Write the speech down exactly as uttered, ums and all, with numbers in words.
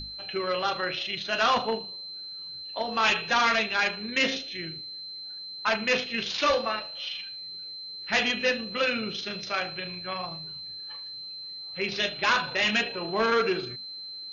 To her lover, she said, oh, oh, my darling, I've missed you. I've missed you so much. Have you been blue since I've been gone? He said, God damn it, the word is